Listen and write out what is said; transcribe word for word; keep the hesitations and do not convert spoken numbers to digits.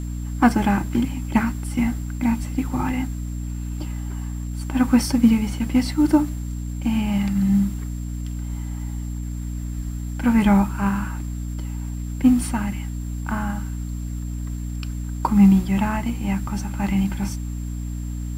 adorabili, grazie, grazie di cuore. Spero questo video vi sia piaciuto e proverò a pensare a come migliorare e a cosa fare nei prossimi